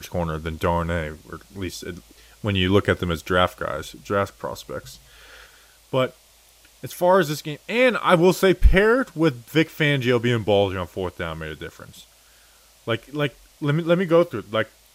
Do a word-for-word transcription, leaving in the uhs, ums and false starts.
corner than Darnay, or at least it, when you look at them as draft guys, draft prospects. But as far as this game, and I will say paired with Vic Fangio being ballsy on fourth down made a difference. Like, like let me let me go through it. Like,